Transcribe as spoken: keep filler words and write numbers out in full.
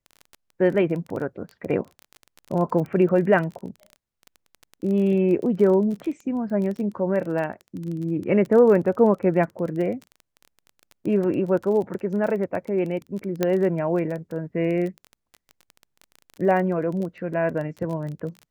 Entonces le dicen porotos, creo, como con frijol blanco. Y uy, llevo muchísimos años sin comerla y en este momento como que me acordé y, y fue como porque es una receta que viene incluso desde mi abuela, entonces la añoro mucho, la verdad, en este momento.